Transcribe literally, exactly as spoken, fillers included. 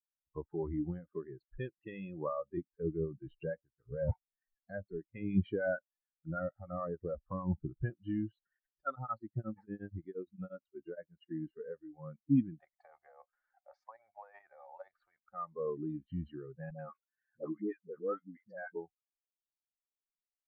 before he went for his pimp cane while Dick Togo distracted the ref. After a cane shot, Henare is left prone for the pimp juice. Tanahashi comes in, he goes nuts with dragon screws for everyone, even Dick Togo. A sling blade and a leg sweep combo leaves Yujiro down. We get the rugby tackle.